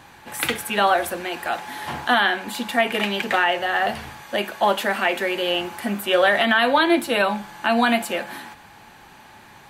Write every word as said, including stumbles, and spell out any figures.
sixty dollars of makeup. Um, she tried getting me to buy the like ultra hydrating concealer, and I wanted to. I wanted to.